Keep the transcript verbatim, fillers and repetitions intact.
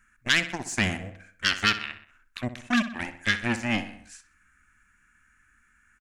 Michael seemed, as ever, completely at his ease.